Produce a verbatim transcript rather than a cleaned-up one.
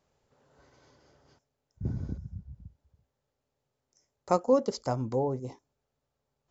погода в тамбове